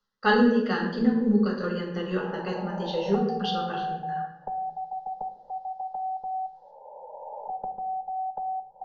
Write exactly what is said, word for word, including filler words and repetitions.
Cal indicar en quina convocatòria anterior d'aquest mateix ajut es va presentar.